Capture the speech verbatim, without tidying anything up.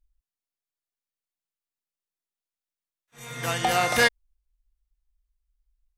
Gaya se